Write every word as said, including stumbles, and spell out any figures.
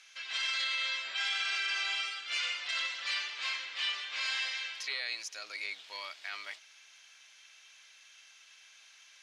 Tre inställda gig på en vecka.